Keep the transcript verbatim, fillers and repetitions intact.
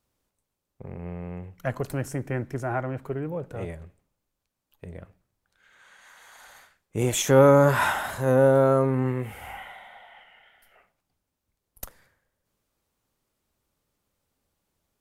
Mm. Ekkor te még szintén tizenhárom év körül voltál? Igen. Igen. És uh, um,